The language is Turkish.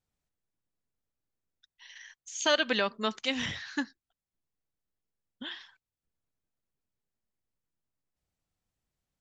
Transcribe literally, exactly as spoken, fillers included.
Sarı blok not gibi.